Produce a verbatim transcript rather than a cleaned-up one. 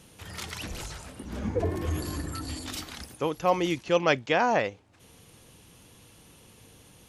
Don't tell me you killed my guy.